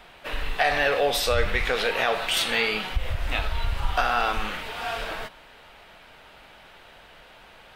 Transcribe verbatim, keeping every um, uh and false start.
and it also because it helps me. Yeah. Um,